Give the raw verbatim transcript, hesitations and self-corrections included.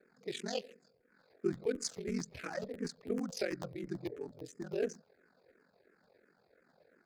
Geschlecht. Durch uns fließt heiliges Blut seit der Wiedergeburt. Wisst ihr das?